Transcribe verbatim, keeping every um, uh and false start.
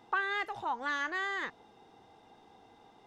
ป้าเจ้าของร้านน่ะ